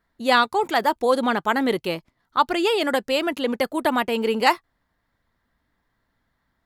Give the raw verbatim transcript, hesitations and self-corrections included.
என் அக்கவுண்ட்ல தான் போதுமான பணம் இருக்கே, அப்புறம் ஏன் என்னோட பேமெண்ட் லிமிட்ட கூட்ட மாட்டேங்கறீங்க?